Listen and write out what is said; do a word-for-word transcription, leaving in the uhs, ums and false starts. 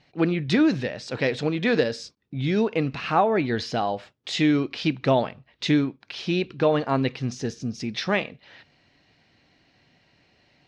When you do this, okay, so when you do this, you empower yourself to keep going, to keep going on the consistency train.